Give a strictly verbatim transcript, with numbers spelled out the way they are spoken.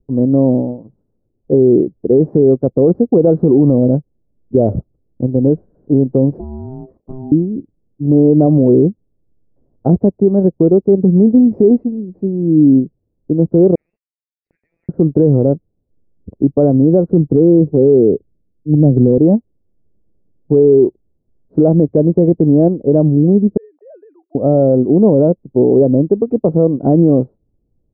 menos eh, trece o catorce fue Dark Souls uno, ¿verdad? Ya, ¿entendés? Y entonces, y me enamoré hasta que me recuerdo que en dos mil dieciséis, si, si, si no estoy errado, Dark Souls tres, ¿verdad? Y para mí Dark Souls tres fue una gloria. Fue, las mecánicas que tenían eran muy diferentes al uno, ¿verdad? Tipo, obviamente porque pasaron años